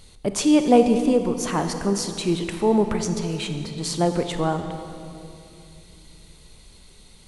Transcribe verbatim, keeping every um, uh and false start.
A tea at Lady Theobald's house constituted a formal presentation to the Slowbridge world.